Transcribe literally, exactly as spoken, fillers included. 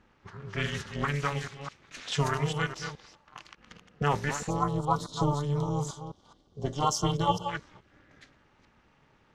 the window to remove it. Now, before you want to remove the glass window,